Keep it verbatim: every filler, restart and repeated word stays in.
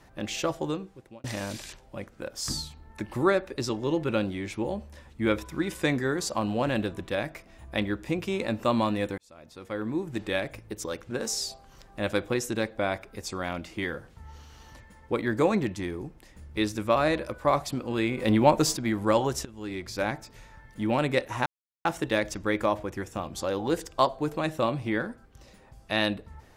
and shuffle them with one hand like this. The grip is a little bit unusual. You have three fingers on one end of the deck and your pinky and thumb on the other side. So if I remove the deck, it's like this, and if I place the deck back, it's around here. What you're going to do is divide approximately, and you want this to be relatively exact, you want to get half, half the deck to break off with your thumb. So I lift up with my thumb here, and